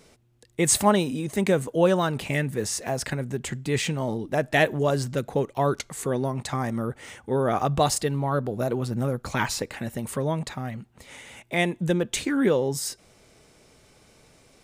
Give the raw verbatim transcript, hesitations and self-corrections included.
It's funny, you think of oil on canvas as kind of the traditional, that that was the, quote, art for a long time, or, or a bust in marble. That was another classic kind of thing for a long time. And the materials